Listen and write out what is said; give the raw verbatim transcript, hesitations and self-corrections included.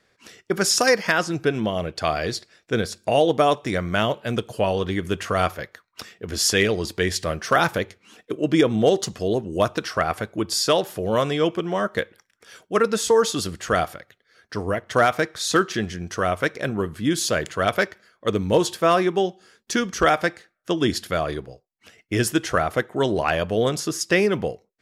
If a site hasn't been monetized, then it's all about the amount and the quality of the traffic. If a sale is based on traffic, it will be a multiple of what the traffic would sell for on the open market. What are the sources of traffic? Direct traffic, search engine traffic, and review site traffic are the most valuable, tube traffic the least valuable. Is the traffic reliable and sustainable?